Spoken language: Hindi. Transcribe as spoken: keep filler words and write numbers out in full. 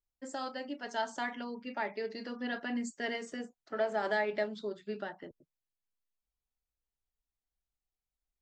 ऐसा होता है कि पचास साठ लोगों की पार्टी होती है तो फिर अपन इस तरह से थोड़ा ज्यादा आइटम सोच भी पाते थे।